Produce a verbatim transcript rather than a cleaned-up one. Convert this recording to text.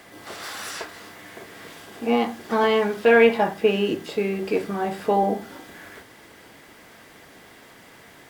Yeah, I am very happy to give my full